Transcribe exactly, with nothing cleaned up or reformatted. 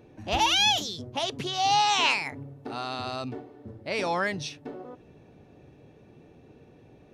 Hey! Hey, Pierre! Um, hey, Orange.